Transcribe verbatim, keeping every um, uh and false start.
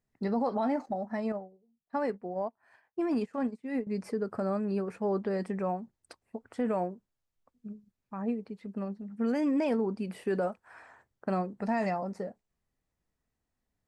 也包括王力宏还有潘玮柏，因为你说你是粤语地区的，可能你有时候对这种这种嗯华语地区不能这么说，内内陆地区的可能不太了解。